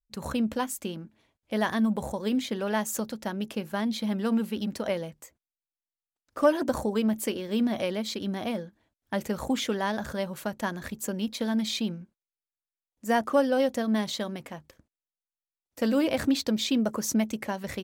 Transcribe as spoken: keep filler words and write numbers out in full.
תוחים פלסטיים, אלא אנו בוחרים שלא לעשות אותם מכיוון שהם לא מביאים תועלת. כל הבחורים הצעירים האלה שעימאל, אל תלכו שולל אחרי הופעתן החיצונית של אנשים. זה הכל לא יותר מאשר מקאפ. תלוי איך משתמשים בקוסמטיקה וכי